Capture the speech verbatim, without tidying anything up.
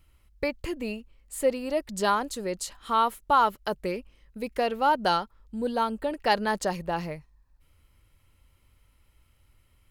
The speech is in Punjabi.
ਪਿੱਠ ਦੀ ਸਰੀਰਕ ਜਾਂਚ ਵਿੱਚ ਹਾਵ ਭਾਵ ਅਤੇ ਵਿਕਰਵਾਂ ਦਾ ਮੁੱਲਾਂਕਣ ਕਰਨਾ ਚਾਹੀਦਾ ਹੈ।